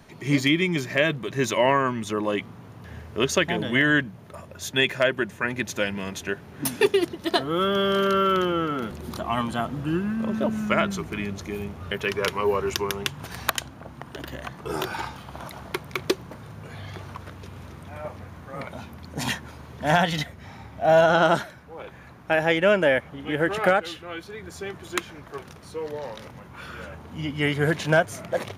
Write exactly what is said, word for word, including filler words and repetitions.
he's eating his head, but his arms are like, it looks like Kinda. a weird snake hybrid Frankenstein monster. The arms out. Look how fat Sophidian's getting. Here, take that. My water's boiling. Okay. How'd you? Uh. What? How, how you doing there? You, you hurt crotch. your crotch? No, I was sitting in the same position for so long. I'm like, yeah. You, you, you hurt your nuts?